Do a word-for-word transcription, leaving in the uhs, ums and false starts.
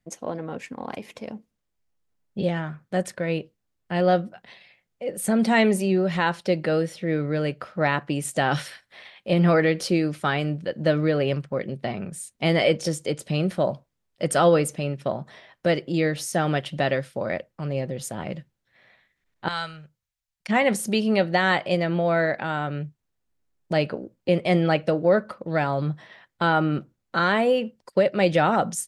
mental and emotional life too. Yeah, that's great. I love it. Sometimes you have to go through really crappy stuff in order to find the, the really important things. And it just, it's painful. It's always painful, but you're so much better for it on the other side. Um, kind of speaking of that in a more, um, like in, in like the work realm, um, I quit my jobs